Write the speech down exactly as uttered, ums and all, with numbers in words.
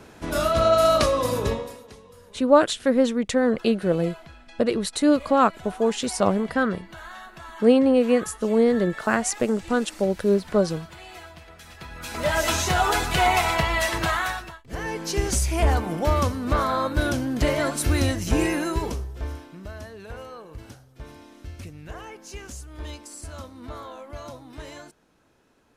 She watched for his return eagerly, but it was two o'clock before she saw him coming, leaning against the wind and clasping the punch bowl to his bosom. I just have one more moon dance with you, my love. Can I just make some more romance?